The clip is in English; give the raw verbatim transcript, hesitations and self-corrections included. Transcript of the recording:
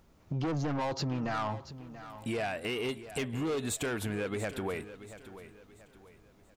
Give them all to me now. Yeah, it, it, it really disturbs me that we have to wait.